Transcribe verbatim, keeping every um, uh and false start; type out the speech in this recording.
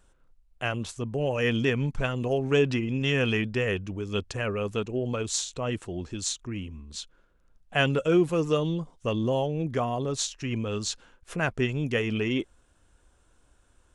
and the boy limp and already nearly dead with a terror that almost stifled his screams. And over them the long gala streamers flapping gaily